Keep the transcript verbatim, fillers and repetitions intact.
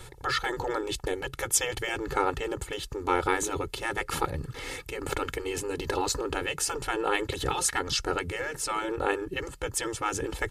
Beschränkungen nicht mehr mitgezählt werden, Quarantänepflichten bei Reiserückkehr wegfallen. Geimpfte und Genesene, die draußen unterwegs sind, wenn eigentlich Ausgangssperre gilt, sollen einen Impf- bzw. Infektionstest